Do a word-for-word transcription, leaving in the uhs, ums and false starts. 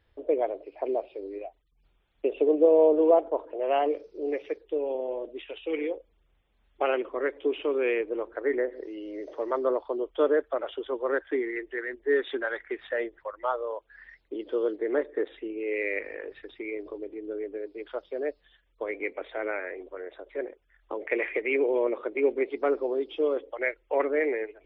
garantizar la seguridad. En segundo lugar, pues generar un efecto disuasorio para el correcto uso de, de los carriles, y informando a los conductores para su uso correcto, y evidentemente si una vez que se ha informado y todo el tema este sigue se siguen cometiendo evidentemente infracciones, pues hay que pasar a imponer sanciones. Aunque el objetivo, el objetivo principal, como he dicho, es poner orden en